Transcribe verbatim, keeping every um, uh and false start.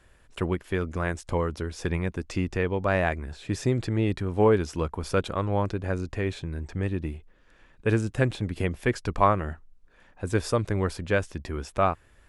Mister Wickfield glanced towards her, sitting at the tea-table by Agnes. She seemed to me to avoid his look with such unwonted hesitation and timidity that his attention became fixed upon her, as if something were suggested to his thought.